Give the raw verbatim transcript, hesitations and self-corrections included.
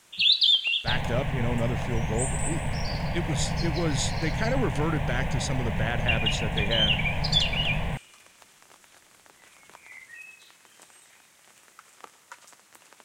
Backed up, you know, another field goal. It, it was, it was, they kind of reverted back to some of the bad habits that they had.